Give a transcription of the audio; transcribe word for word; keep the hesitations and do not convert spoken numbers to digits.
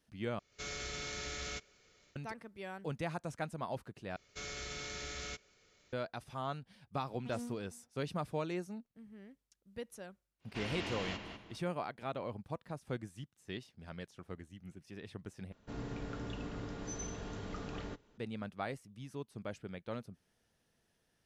Björn. Und, Danke, Björn. Und der hat das Ganze mal aufgeklärt. Erfahren, warum das so ist. Soll ich mal vorlesen? Mhm. Bitte. Okay, hey Tori. Ich höre gerade euren Podcast Folge siebzig. Wir haben jetzt schon Folge siebenundsiebzig, ist echt schon ein bisschen her. Wenn jemand weiß, wieso zum Beispiel McDonald's und